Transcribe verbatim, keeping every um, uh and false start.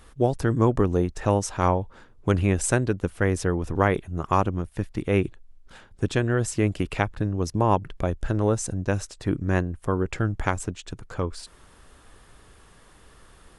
Walter Moberly tells how, when he ascended the Fraser with Wright in the autumn of fifty-eight, the generous Yankee captain was mobbed by penniless and destitute men for return passage to the coast.